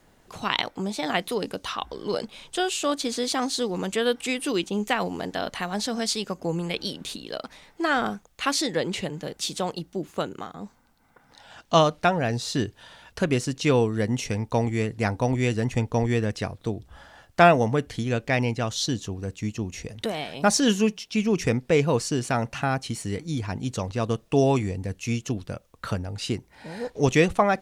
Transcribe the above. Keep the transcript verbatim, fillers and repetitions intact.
块，我们先来做一个讨论，就是说其实像是我们觉得居住已经在我们的台湾社会是一个国民的议题了，那它是人权的其中一部分吗？呃，当然是，特别是就人权公约两公约人权公约的角度，当然我们会提一个概念叫氏族的居住权。对，那氏族居住权背后事实上它其实也意含一种叫做多元的居住的可能性。我觉得放在